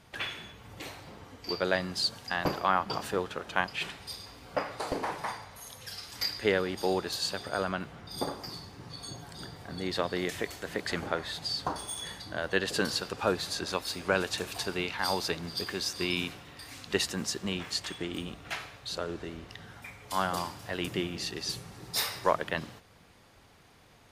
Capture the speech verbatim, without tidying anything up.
with a lens and I R cut filter attached. The P O E board is a separate element, and these are the, fi the fixing posts. Uh, the distance of the posts is obviously relative to the housing because the distance it needs to be, so the I R L E Ds is right against